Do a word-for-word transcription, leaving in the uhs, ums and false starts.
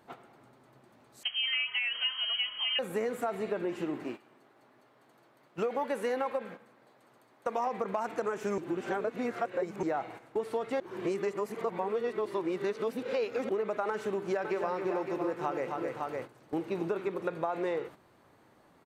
जहन साजी करनी शुरू की, लोगों के जहनों को तबाह बर्बाद करना शुरू किया। वो सोचे उन्हें बताना शुरू किया कि वहाँ के लोग तो तुम्हें खा गए खा गए खा गए उनकी उधर के मतलब बाद में